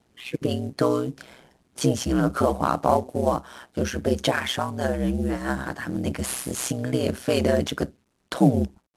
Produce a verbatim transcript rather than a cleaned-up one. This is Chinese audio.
视频都进行了刻画，包括就是被炸伤的人员啊，他们那个撕心裂肺的这个痛